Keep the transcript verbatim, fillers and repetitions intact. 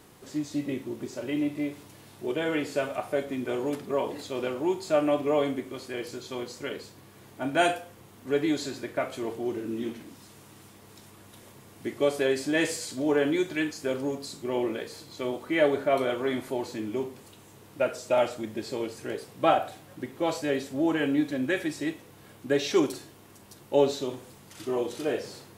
toxicity, could be salinity, whatever is uh, affecting the root growth. So the roots are not growing because there is a soil stress. And that reduces the capture of water and nutrients. Because there is less water and nutrients, the roots grow less. So here we have a reinforcing loop that starts with the soil stress. But because there is water and nutrient deficit, the shoot also grows less.